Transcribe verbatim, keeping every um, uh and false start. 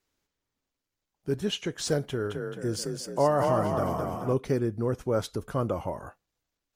The district center is Arghandab, located northwest of Kandahar.